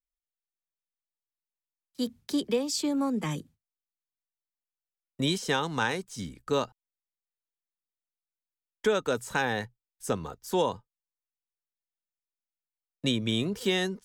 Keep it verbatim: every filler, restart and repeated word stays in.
筆記練習問題。你想买几个？这个菜怎么做？你明天